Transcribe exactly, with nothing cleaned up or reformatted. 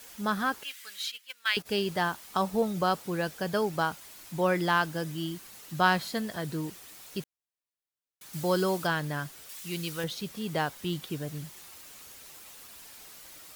ꯃꯍꯥꯛꯀꯤ ꯄꯨꯟꯁꯤꯒꯤ ꯃꯥꯏꯀꯩꯗ ꯑꯍꯣꯡꯕ ꯄꯨꯔꯛꯀꯗꯧꯕ ꯕꯣꯔꯂꯥꯒꯒꯤ ꯚꯥꯁꯟ ꯑꯗꯨ ꯕꯣꯂꯣꯒꯅ ꯌꯨꯅꯤꯚꯔꯁꯤꯇꯤꯗ ꯄꯤꯈꯤꯕꯅꯤ꯫